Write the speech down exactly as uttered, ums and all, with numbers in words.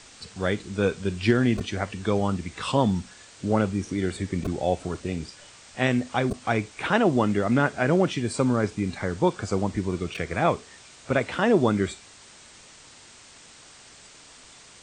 right? The the journey that you have to go on to become one of these leaders who can do all four things. And I I kind of wonder, I'm not, I don't want you to summarize the entire book because I want people to go check it out, but I kind of wonder